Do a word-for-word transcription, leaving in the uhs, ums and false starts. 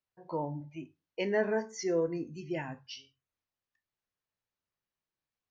Racconti e narrazioni di viaggi.